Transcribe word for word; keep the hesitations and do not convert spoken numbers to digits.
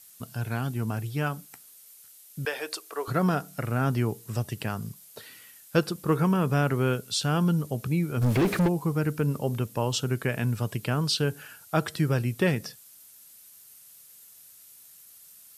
Radio Maria bij het programma Radio Vaticaan. Het programma waar we samen opnieuw een blik mogen werpen op de pauselijke en Vaticaanse actualiteit.